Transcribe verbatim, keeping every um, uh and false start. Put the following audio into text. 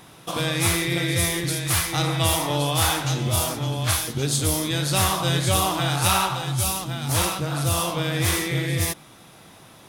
الله اکبر به سوی زادگاه حق مرتضی